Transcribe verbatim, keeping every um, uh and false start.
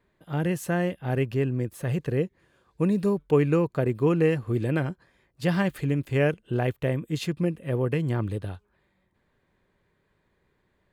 ᱟᱨᱮᱥᱟᱭ ᱟᱨᱮᱜᱮᱞ ᱢᱤᱛ ᱥᱟᱹᱦᱤᱛ ᱨᱮ ᱩᱱᱤ ᱫᱚ ᱯᱳᱭᱞᱳ ᱠᱟᱹᱨᱤᱜᱚᱞ ᱮ ᱦᱩᱭ ᱞᱮᱱᱟ ᱡᱟᱦᱟᱸᱭ film fair lifetime achievement award ᱮ ᱧᱟᱢ ᱞᱮᱫᱟ ᱾